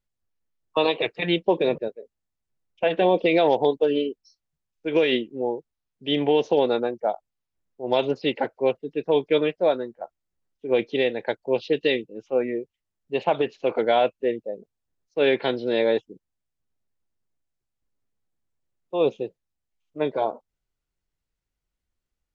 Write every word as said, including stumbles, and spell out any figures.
まあなんかカニっぽくなってますね。埼玉県がもう本当に、すごいもう貧乏そうななんか、もう貧しい格好をしてて、東京の人はなんか、すごい綺麗な格好をしてて、みたいな、そういう、で、差別とかがあって、みたいな、そういう感じの映画ですね。そうですね。なんか、